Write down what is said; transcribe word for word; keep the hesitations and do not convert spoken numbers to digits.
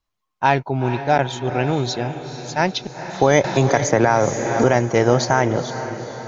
Al comunicar su renuncia, Sánchez fue encarcelado durante dos años.